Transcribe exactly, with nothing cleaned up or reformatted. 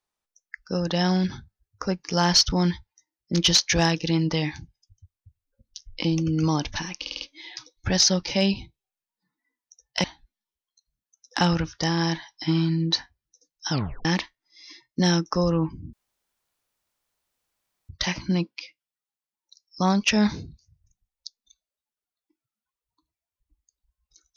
Go down, click the last one, and just drag it in there in Modpack. Press OK. Out of that and out of that. Now go to Technic Launcher.